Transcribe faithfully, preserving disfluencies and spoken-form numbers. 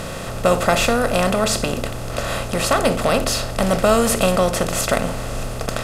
bow pressure and or speed, your sounding point, and the bow's angle to the string.